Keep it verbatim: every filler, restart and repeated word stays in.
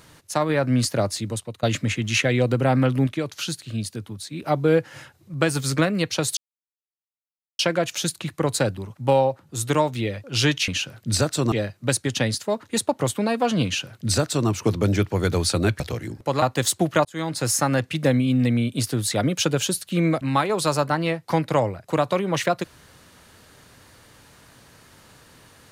całej administracji, bo spotkaliśmy się dzisiaj i odebrałem meldunki od wszystkich instytucji, aby bezwzględnie przestrzegać wszystkich procedur, bo zdrowie, życie, za co na... bezpieczeństwo jest po prostu najważniejsze. Za co na przykład będzie odpowiadał Sanepid? Podmioty współpracujące z Sanepidem i innymi instytucjami przede wszystkim mają za zadanie kontrolę. Kuratorium Oświaty